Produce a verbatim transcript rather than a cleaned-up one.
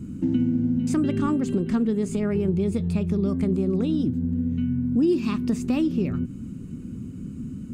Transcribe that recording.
Some of the congressmen come to this area and visit, take a look, and then leave. We have to stay here.